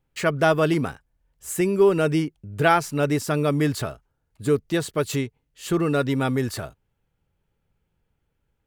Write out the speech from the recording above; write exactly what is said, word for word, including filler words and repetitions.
शब्दावलीमा, सिङ्गो नदी द्रास नदीसँग मिल्छ, जो त्यसपछि सुरु नदीमा मिल्छ।